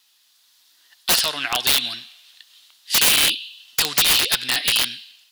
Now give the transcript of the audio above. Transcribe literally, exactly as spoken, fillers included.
أثر عظيم في توجيه أبنائهم